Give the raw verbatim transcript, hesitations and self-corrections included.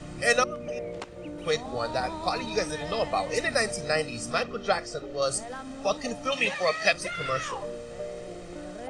Another quick one that probably you guys didn't know about. In the nineteen nineties, Michael Jackson was fucking filming for a Pepsi commercial.